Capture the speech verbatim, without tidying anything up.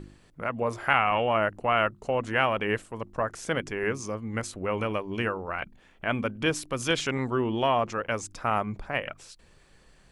That was how I acquired cordiality for the proximities of Miss Willilla Learrat, and the disposition grew larger as time passed.